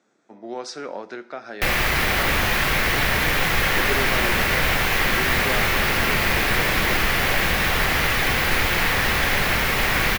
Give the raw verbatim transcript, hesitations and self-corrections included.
무엇을 얻을까 하여